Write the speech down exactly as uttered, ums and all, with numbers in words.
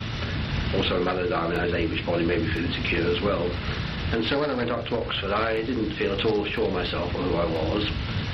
Also Mother died when I was eight, which probably made me feel insecure as well. And so when I went up to Oxford, I didn't feel at all sure myself on who I was.